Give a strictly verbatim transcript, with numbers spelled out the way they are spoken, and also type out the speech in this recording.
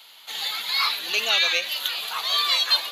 Lingaw gabi.